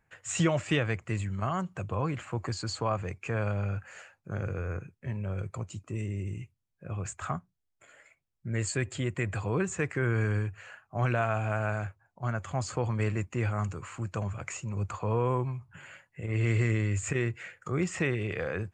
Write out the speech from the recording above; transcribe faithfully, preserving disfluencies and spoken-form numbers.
Si on fait avec des humains, d'abord, il faut que ce soit avec euh, euh, une quantité restreinte. Mais ce qui était drôle, c'est que on l'a, on a transformé les terrains de foot en vaccinodrome. Et c'est, oui, c'est, euh,